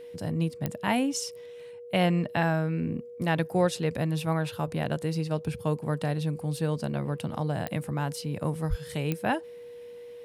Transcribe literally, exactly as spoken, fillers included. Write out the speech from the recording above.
En niet met ijs. En um, nou, de koortslip en de zwangerschap, ja, dat is iets wat besproken wordt tijdens een consult. En daar wordt dan alle informatie over gegeven.